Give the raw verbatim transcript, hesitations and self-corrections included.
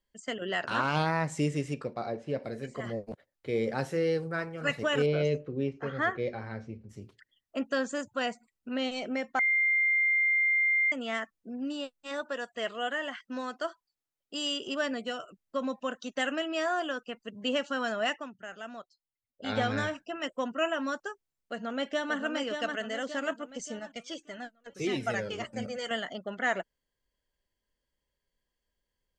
el celular, ¿no? Ah, sí, sí, sí, copa- ah, sí, aparecen Esa, como que hace un año no sé recuerdos. qué, tuviste no sé Ajá. qué, ajá, sí, sí, sí. Entonces, pues, me, me pa- tenía miedo, pero terror a las motos. Y, y bueno, yo como por quitarme el miedo, lo que p- dije fue, bueno, voy a comprar la moto. Y ya una vez Ajá. que me compro la moto, pues no me queda más remedio que aprender a usarla porque si no, qué chiste, ¿no? O sea, Sí, sí, ¿para no, qué no, gasté el no. dinero en, la- en comprarla?